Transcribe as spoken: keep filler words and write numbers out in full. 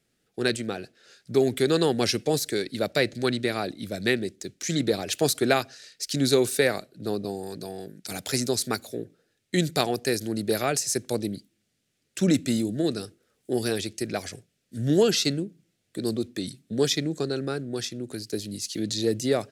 on a du mal. Donc, euh, non, non, moi, je pense qu'il ne va pas être moins libéral. Il va même être plus libéral. Je pense que là, ce qu'il nous a offert dans, dans, dans, dans la présidence Macron, une parenthèse non libérale, c'est cette pandémie. Tous les pays au monde hein, ont réinjecté de l'argent. Moins chez nous que dans d'autres pays. Moins chez nous qu'en Allemagne, moins chez nous qu'aux États-Unis. Ce qui veut déjà dire